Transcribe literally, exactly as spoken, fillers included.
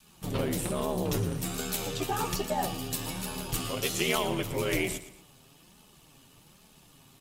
Place on earth. What you got today? But it's the only place.